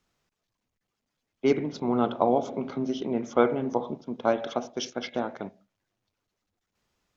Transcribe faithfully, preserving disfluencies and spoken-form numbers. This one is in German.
Lebensmonat auf und kann sich in den folgenden Wochen zum Teil drastisch verstärken.